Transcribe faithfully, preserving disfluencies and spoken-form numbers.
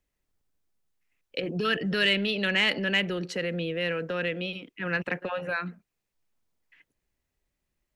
E do, do re mi non è, non è dolce re mi, vero? Do re mi è un'altra cosa.